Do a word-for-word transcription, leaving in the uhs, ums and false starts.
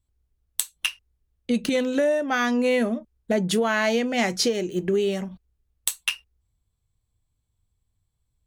I kin lee ma angeo lajwa aye me acel i dwiro.